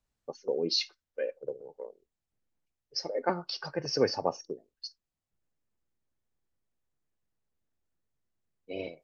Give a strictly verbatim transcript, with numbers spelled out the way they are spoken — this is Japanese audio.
すごい美味しくって、子供の頃に。それがきっかけですごいサバ好きになりました。ええ。